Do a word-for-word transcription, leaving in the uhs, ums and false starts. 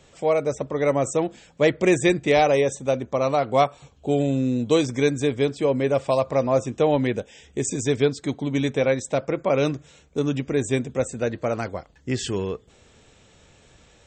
fora dessa programação, vai presentear aí a cidade de Paranaguá com dois grandes eventos, e o Almeida fala para nós. Então, Almeida, esses eventos que o Clube Literário está preparando, dando de presente para a cidade de Paranaguá. Isso.